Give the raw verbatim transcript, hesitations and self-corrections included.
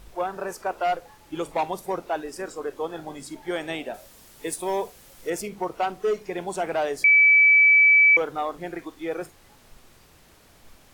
puedan rescatar y los podamos fortalecer, sobre todo en el municipio de Neira. Esto es importante y queremos agradecer al gobernador Henry Gutiérrez